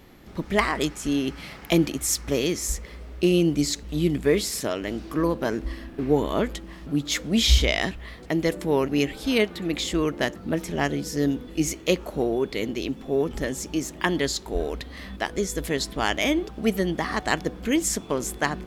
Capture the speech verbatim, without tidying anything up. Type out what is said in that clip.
popularity and its place in this universal and global world which we share, and therefore we're here to make sure that multilateralism is echoed and the importance is underscored. That is the first one. And within that are the principles that